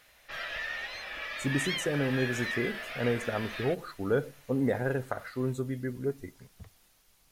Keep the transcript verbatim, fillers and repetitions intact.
Sie besitzt eine Universität, eine islamische Hochschule und mehrere Fachschulen sowie Bibliotheken.